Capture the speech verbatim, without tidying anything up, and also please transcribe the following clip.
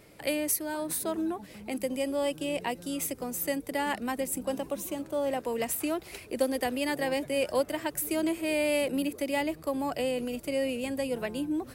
Eh, Ciudad Osorno, entendiendo de que aquí se concentra más del cincuenta por ciento de la población y donde también a través de otras acciones eh, ministeriales como el Ministerio de Vivienda y Urbanismo